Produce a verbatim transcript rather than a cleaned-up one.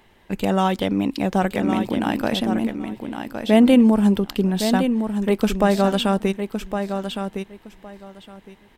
laajemmin ja tarkemmin laajemmin kuin aikaisemmin. Ja kuin aikaisemmin. Wendin murhan tutkinnassa rikospaikalta saatiin rikospaikalta saatiin rikospaikalta saatiin